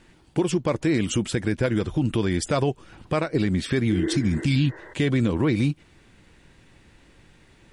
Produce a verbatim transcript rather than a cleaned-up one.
Por su parte, el subsecretario adjunto de Estado para el Hemisferio Occidental, Kevin O'Reilly,